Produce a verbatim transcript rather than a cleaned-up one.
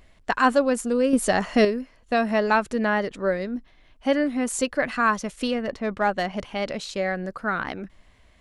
The other was Louisa, who, though her love denied it room, hid in her secret heart a fear that her brother had had a share in the crime.